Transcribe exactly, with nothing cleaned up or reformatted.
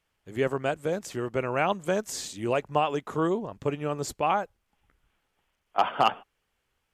Have you ever met Vince? Have you ever been around Vince? You like Motley Crue? I'm putting you on the spot. Uh,